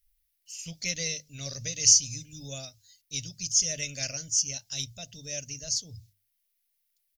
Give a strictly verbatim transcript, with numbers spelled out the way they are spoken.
Zuk ere norbere zigilua edukitzearen garrantzia aipatu behar didazu?